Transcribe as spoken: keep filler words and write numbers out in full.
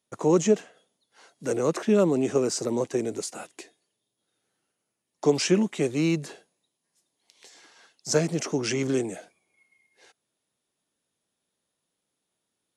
Također, da ne otkrivamo njihove sramote i nedostatke. Komšiluk je vid zajedničkog življenja.